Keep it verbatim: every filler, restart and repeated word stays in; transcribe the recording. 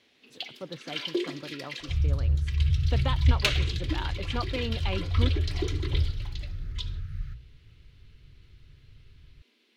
for the sake of somebody else's feelings. But that's not what this is about. It's not being a good